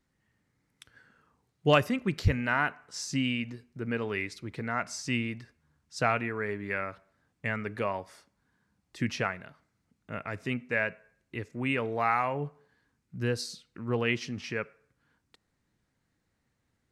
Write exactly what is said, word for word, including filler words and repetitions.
Well, I think we cannot cede the Middle East. We cannot cede Saudi Arabia and the Gulf to China. Uh, I think that if we allow this relationship